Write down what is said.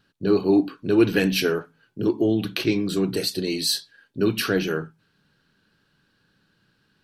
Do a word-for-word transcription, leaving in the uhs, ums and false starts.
No hope, no adventure, no old kings or destinies, no treasure.